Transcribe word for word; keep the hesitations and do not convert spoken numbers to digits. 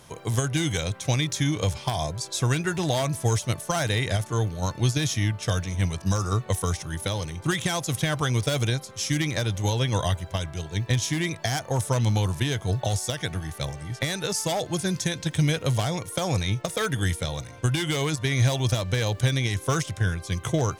Verduga, twenty-two, of Hobbs, surrendered to law enforcement Friday after a warrant was issued charging him with murder, a first-degree felony, three counts of tampering with evidence, shooting at a dwelling or occupied building, and shooting at or from a motor vehicle, all second-degree felonies, and assault with intent to commit a violent felony, a third-degree felony. Verdugo is being held without bail pending a first appearance in court